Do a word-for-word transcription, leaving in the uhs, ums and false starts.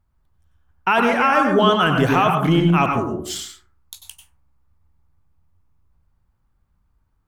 I dey eye one and dey half green apples.